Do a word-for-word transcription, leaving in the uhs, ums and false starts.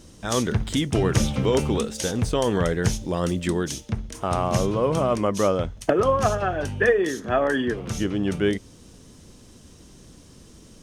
Founder, keyboardist, vocalist, and songwriter, Lonnie Jordan. Aloha, my brother. Aloha, Dave. How are you? Giving you big